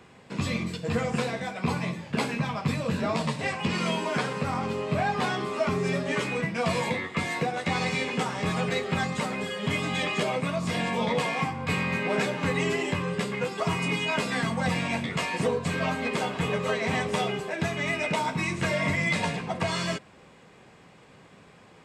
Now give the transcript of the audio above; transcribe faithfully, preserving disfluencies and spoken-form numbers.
The girl said I got the money, hundred dollar bills, y'all. If you know where I'm from, where I'm from, then you would know that I gotta get mine in a big black truck. You can get yours in a six four. Whatever it is, the thoughts was not their way. So two buckets up and throw your hands up and let me in the body say, I'm down.